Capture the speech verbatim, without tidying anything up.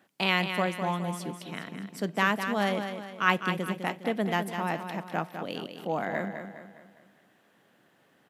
and for as long as you can. So that's what I think is effective, and that's how I've kept off weight for